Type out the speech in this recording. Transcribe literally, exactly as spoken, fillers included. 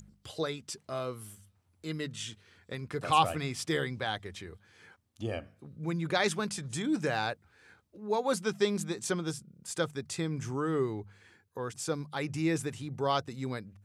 plate of image and cacophony right. staring back at you. Yeah. When you guys went to do that, what was the things that some of the stuff that Tim drew or some ideas that he brought that you went,